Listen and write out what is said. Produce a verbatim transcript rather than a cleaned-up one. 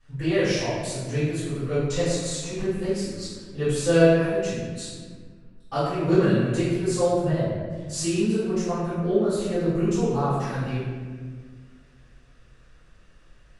Beer shops and drinkers with the grotesque, stupid faces and absurd attitudes. Ugly women and ridiculous old men. Scenes in which one can almost hear the brutal laugh chanting,